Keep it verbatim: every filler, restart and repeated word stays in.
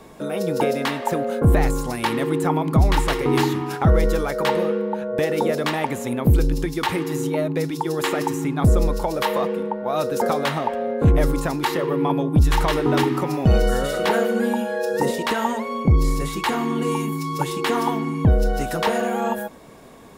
Lane you getting into, fast lane. Every time I'm gone, it's like an issue. I read you like a book, better yet a magazine. I'm flipping through your pages, yeah, baby, you're a sight to see. Now some call it fucking, while others call it humping. Every time we share it, mama, we just call it loving. Come on, girl. She love me, then she don't. Said she gon' leave, but she gon'. Think I'm better off